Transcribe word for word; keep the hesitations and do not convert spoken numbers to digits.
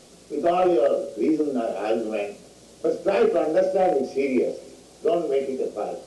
with all your reason or argument, but try to understand it seriously. Don't make it a part.